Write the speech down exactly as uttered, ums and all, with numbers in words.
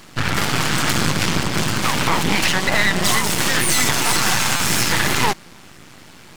Mission ends in